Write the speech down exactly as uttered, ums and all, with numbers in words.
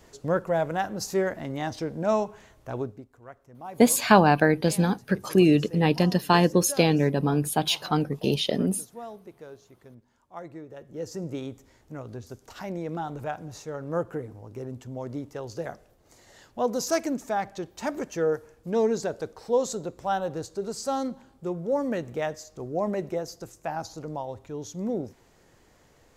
Mercury have an atmosphere? And you answered no. That would be correct in my book. This, however, does not preclude an identifiable standard among such congregations. As well, because you can argue that, yes, indeed, you know, there's a tiny amount of atmosphere on Mercury, and we'll get into more details there. Well, the second factor, temperature, notice that the closer the planet is to the sun, the warmer it gets, the warmer it gets, the faster the molecules move.